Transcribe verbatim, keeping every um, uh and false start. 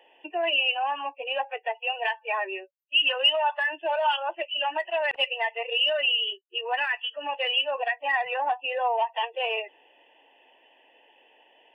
Y no hemos tenido afectación, gracias a Dios. Sí, yo vivo a tan solo a doce kilómetros de Pinar del Río y, y bueno, aquí como te digo, gracias a Dios ha sido bastante